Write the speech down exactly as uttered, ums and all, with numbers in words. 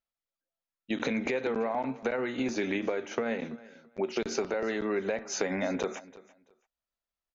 You can get around very easily by train, which is a very relaxing and affordable